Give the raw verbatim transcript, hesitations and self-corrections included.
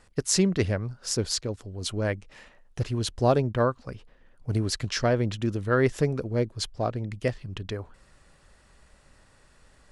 It seemed to him, so skillful was Wegg, that he was plotting darkly, when he was contriving to do the very thing that Wegg was plotting to get him to do.